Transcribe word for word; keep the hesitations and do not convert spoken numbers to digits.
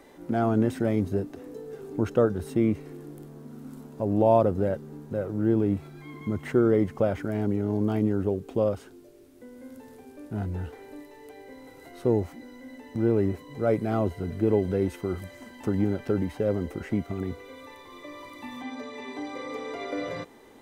Now in this range that we're starting to see a lot of that, that really mature age class ram, you know, nine years old plus. And uh, so really right now is the good old days for, for Unit thirty-seven for sheep hunting.